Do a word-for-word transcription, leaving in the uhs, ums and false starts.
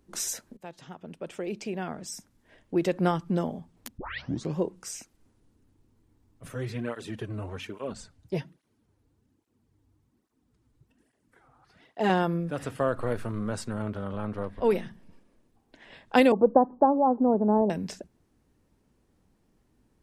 that happened, but for eighteen hours we did not know it was a hoax. For eighteen hours you didn't know where she was? Yeah. Um, That's a far cry from messing around in a Land Rover. Oh yeah, I know, but that that was Northern Ireland.